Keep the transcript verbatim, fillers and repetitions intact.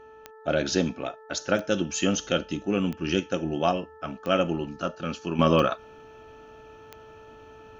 Per exemple, es tracta d'opcions que articulen un projecte global amb clara voluntat transformadora.